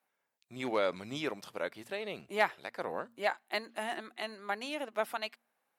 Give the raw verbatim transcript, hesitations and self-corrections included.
nieuwe manier om te gebruiken in je training. Ja. Lekker hoor. Ja, en, en, en manieren waarvan ik